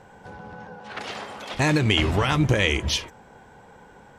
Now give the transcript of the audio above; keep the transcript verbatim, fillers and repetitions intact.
Enemy rampage.